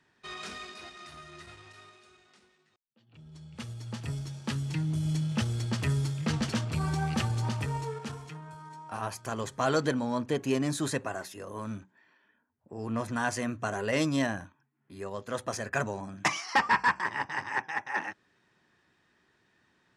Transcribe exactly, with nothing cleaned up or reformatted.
Hasta los palos del monte tienen su separación. Unos nacen para leña y otros para hacer carbón.